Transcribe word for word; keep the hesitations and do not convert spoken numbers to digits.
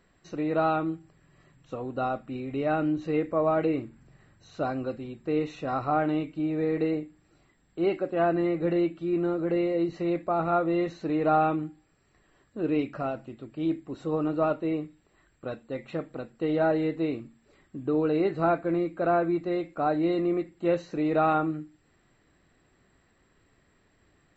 श्रीराम चौदा पिढ्यांचे पवाडे सांगती ते शहाणे की वेडे एक त्याने घडे की न घडे ऐसे पाहावे श्रीराम रेखा तितुकी पुसोन जाते प्रत्यक्ष प्रत्यया येते डोळे झाकणे करावी ते काये निमित्य श्रीराम